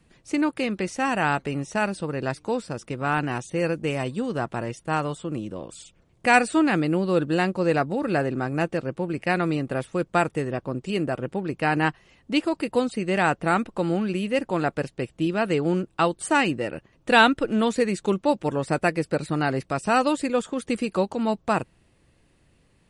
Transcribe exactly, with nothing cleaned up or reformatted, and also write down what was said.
sino que empezara a pensar sobre las cosas que van a ser de ayuda para Estados Unidos. Carson, a menudo el blanco de la burla del magnate republicano mientras fue parte de la contienda republicana, dijo que considera a Trump como un líder con la perspectiva de un outsider. Trump no se disculpó por los ataques personales pasados y los justificó como parte